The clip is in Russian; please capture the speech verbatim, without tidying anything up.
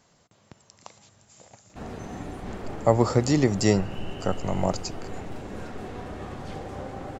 а вы ходили в день как на мартика